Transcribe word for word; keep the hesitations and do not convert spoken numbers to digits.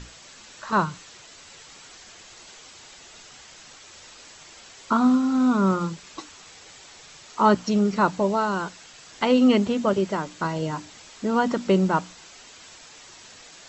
ค่ะอ่า อ๋อจริงค่ะเพราะว่าไอ้เงินที่บริจาคไปอ่ะไม่ว่าจะเป็นแบบ